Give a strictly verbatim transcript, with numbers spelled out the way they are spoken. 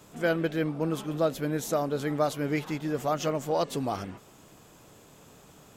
Wir werden mit dem Bundesgesundheitsminister und deswegen war es mir wichtig, diese Veranstaltung vor Ort zu machen.